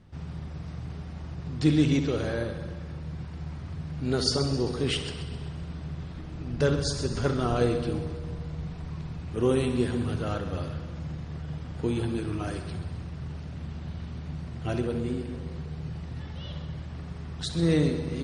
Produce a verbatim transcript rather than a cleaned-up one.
दिल ही तो है न संग खिष्ट, दर्द से भर न आए क्यों, रोएंगे हम हजार बार, कोई हमें रुलाए क्यों। गालिबन नहीं है। उसने